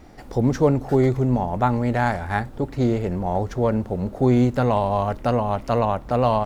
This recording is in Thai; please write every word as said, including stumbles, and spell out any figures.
ผมชวนคุยคุณหมอบ้างไม่ได้เหรอฮะทุกทีเห็นหมอชวนผมคุยตลอดตลอดตลอดตลอด